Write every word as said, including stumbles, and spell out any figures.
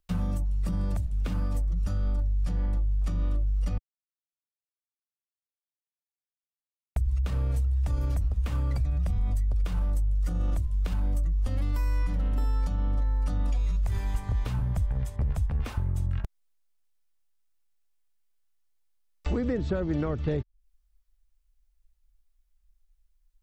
We've been serving North Texas